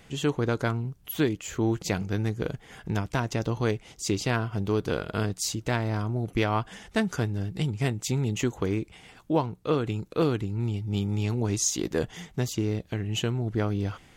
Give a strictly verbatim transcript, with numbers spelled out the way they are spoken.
就是回到刚刚最初讲的那个，那大家都会写下很多的呃期待啊、目标啊，但可能哎，你看今年去回望二零二零年你年尾写的那些、呃、人生目标也好，